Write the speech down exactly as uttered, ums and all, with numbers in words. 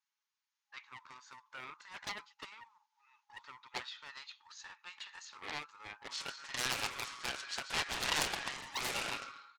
né, que não cansam tanto, e acaba que tem um conteúdo mais diferente por ser bem direcionado, né?